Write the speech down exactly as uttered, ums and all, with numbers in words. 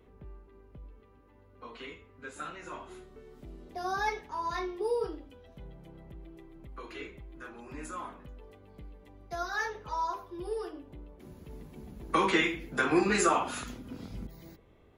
Okay, the sun is off. Turn on moon. Okay, the moon is on. Turn off moon. Okay, the moon is off.